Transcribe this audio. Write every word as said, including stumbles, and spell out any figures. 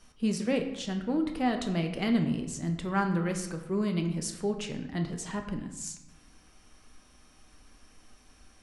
He's rich and won't care to make enemies and to run the risk of ruining his fortune and his happiness.